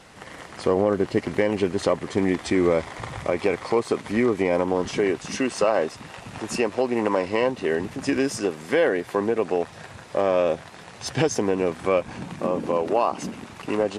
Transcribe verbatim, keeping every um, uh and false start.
So I wanted to take advantage of this opportunity to uh, uh, get a close-up view of the animal and show you its true size. You can see I'm holding it in my hand here, and you can see this is a very formidable uh, specimen of, uh, of uh, wasp. Can you imagine